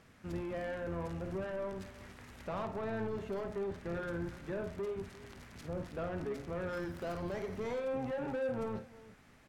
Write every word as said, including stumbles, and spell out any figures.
In the air and on the ground, stop wearing those short-tail skirts, just be those darn big furs. That'll make a change in business.